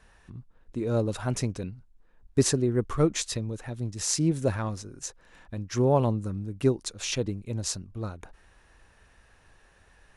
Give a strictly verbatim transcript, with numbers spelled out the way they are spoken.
the Earl of Huntingdon, bitterly reproached him with having deceived the Houses and drawn on them the guilt of shedding innocent blood.